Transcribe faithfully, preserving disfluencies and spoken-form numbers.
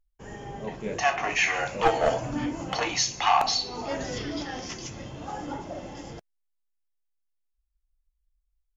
Okay. Temperature normal. Please pass.